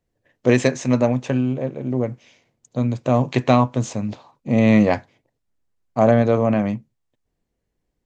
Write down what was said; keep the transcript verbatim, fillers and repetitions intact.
Pero ahí se, se nota mucho el, el- el lugar donde estábamos, que estábamos pensando. Eh, ya, ahora me toca una a mí.